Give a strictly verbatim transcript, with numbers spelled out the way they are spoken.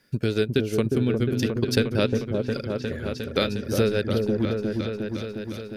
ein Percentage von fünfundfünfzig Prozent hat, dann ist das halt nicht gut.